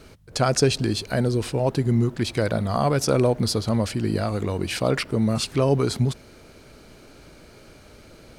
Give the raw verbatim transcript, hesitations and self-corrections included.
Tatsächlich eine sofortige Möglichkeit einer Arbeitserlaubnis, das haben wir viele Jahre, glaube ich, falsch gemacht. Ich glaube, es muss